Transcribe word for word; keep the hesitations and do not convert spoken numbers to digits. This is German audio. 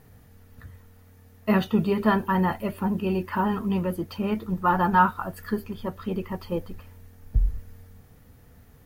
Er studierte an einer evangelikalen Universität und war danach als christlicher Prediger tätig.